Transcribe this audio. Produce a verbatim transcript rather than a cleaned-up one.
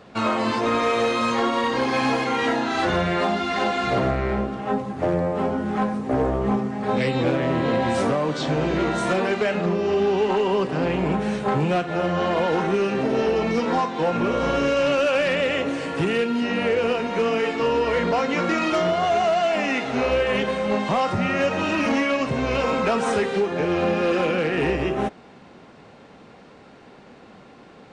Ngày ngày sao trời ra nơi ven hồ thành ngạt ngào hương thơm hương hoa cỏ mới, thiên nhiên gợi tôi bao nhiêu tiếng nói cười tha thiết yêu thương đắm say cuộc đời.